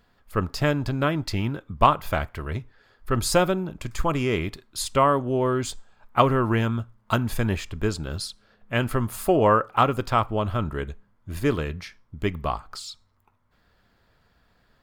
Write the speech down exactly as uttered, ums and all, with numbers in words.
From ten to nineteen, Bot Factory. From seven to twenty-eight, Star Wars Outer Rim Unfinished Business. And from four out of the top one hundred, Village Big Box.